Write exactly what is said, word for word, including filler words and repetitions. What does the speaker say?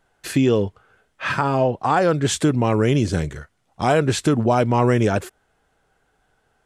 feel how I understood Ma Rainey's anger. I understood why Ma Rainey, I'd